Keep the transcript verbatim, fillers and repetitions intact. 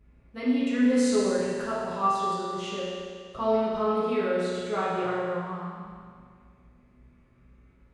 Then he drew his sword and cut the hawsers of the ship, calling upon the heroes to drive the Argo on.